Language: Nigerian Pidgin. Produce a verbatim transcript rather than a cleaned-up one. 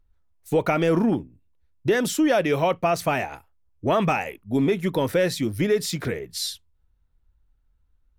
For Cameroon, dem suya dey hot pass fire. One bite go make you confess your village secrets.